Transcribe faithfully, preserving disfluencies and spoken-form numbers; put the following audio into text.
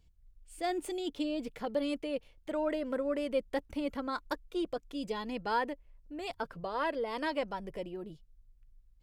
सनसनीखेज खबरें ते त्रोड़े मरोड़े दे तत्थें थमां अक्की पक्की जाने बाद में अखबार लैना गै बंद करी ओड़ी।